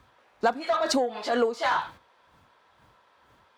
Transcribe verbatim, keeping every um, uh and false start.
แล้วพี่ต้องประชุมฉันรู้ใช่